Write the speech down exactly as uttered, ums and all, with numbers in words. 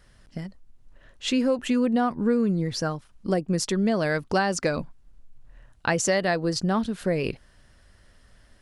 said. She hoped you would not ruin yourself, like Mister Miller of Glasgow. I said I was not afraid.